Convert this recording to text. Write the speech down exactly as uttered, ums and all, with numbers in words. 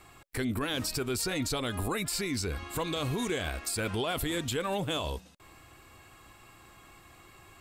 Congrats to the Saints on a great season from the Houdatts at Lafayette General Health.